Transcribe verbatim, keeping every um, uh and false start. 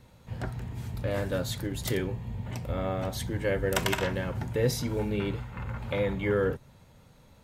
and uh, screws too. Uh, screwdriver I don't need right now. This you will need, and your